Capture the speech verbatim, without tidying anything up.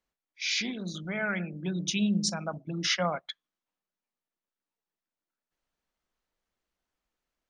She is wearing blue jeans and a blue shirt.